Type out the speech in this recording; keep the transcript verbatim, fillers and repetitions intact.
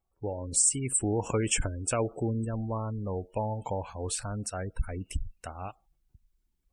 黃師傅去長洲觀音灣路幫個後生仔睇跌打。